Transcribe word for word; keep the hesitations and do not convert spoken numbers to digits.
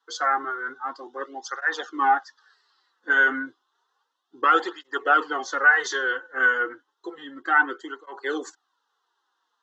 samen een aantal buitenlandse reizen gemaakt. Um, buiten die, de buitenlandse reizen um, kom je elkaar natuurlijk ook heel